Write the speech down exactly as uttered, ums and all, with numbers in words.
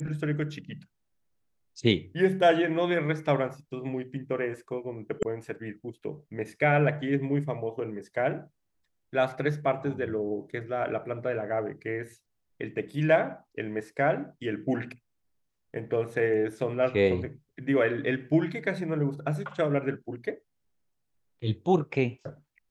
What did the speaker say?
centro histórico chiquito. Sí. Y está lleno de restaurancitos muy pintorescos donde te pueden servir justo mezcal. Aquí es muy famoso el mezcal. Las tres partes de lo que es la, la planta del agave, que es el tequila, el mezcal y el pulque. Entonces, son las... Okay. Son de, digo, el, el pulque casi no le gusta. ¿Has escuchado hablar del pulque? ¿El pulque?